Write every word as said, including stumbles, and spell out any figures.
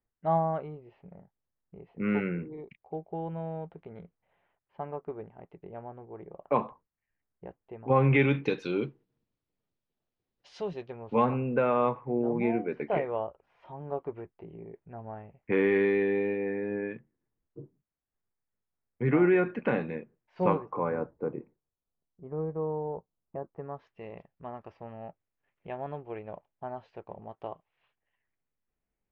ああ、いいですね。いいですね。僕、うん。高校の時に山岳部に入ってて山登りはあ、やってました。ワンゲルってやつ？そうですね。でもその、ワンダーフォーゲル名前自ベだっけ？体は山岳部っていう名前。へえ。いろいろやってたんやね。サそうッカーやですね。ったり。いろいろやってまして、まあなんかその山登りの話とかをまた